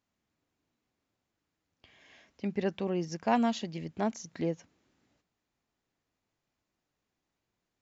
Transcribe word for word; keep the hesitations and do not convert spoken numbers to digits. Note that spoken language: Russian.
температура языка наша девятнадцать лет